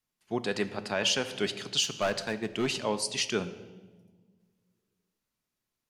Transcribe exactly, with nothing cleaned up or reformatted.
bot er dem Parteichef durch kritische Beiträge durchaus die Stirn.